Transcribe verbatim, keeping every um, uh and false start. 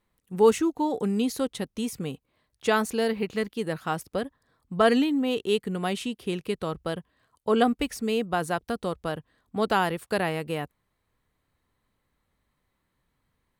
Wushu کو انیس سو چھتیس میں چانسلر ہٹلر کی درخواست پر برلن میں ایک نمائشی کھیل کے طور پر اولمپکس میں باضابطہ طور پر متعارف کرایا گیا۔